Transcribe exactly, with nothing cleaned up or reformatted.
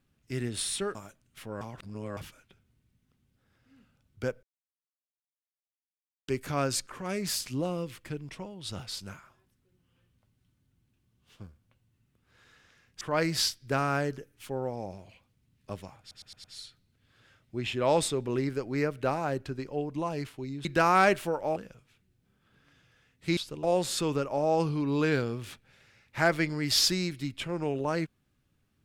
It is certain for our profit. But because Christ's love controls us now. Christ died for all of us. We should also believe that we have died to the old life we used to. He died for all. He also that all who live, having received eternal life,